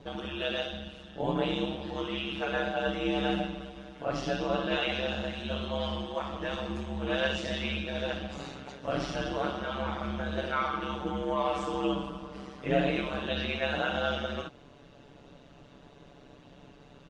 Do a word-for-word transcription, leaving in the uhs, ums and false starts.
مضل له ومن يضلل فلا هادي له واشهد ان لا اله الا الله وحده لا شريك له واشهد ان محمدا عبده ورسوله يا ايها الذين امنوا